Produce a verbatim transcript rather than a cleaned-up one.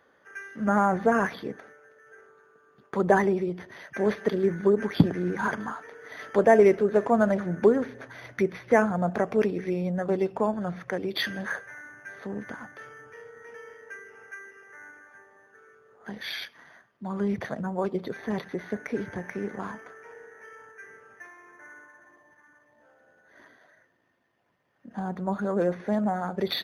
на захід, подалі від пострілів, вибухів і гармат, подалі від узаконених вбивств під стягами прапорів і невиліковно скалічених солдат. Лиш молитви наводять у серці сякий такий лад. Над могилою сина в річ